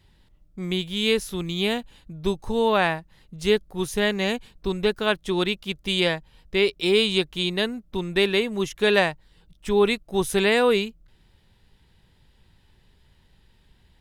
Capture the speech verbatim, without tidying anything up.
मिगी एह् सुनियै दुख होआ ऐ जे कुसै ने तुं'दे घर चोरी कीती ऐ ते एह् यकीनन तुं'दे लेई मुश्कल ऐ। चोरी कुसलै होई?